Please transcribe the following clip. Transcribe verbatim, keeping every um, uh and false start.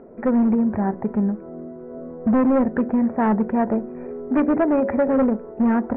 വേണ്ടിയും പ്രാർത്ഥിക്കുന്നു. ബലിയർപ്പിക്കാൻ സാധിക്കാതെ വിവിധ മേഖലകളിലും യാത്ര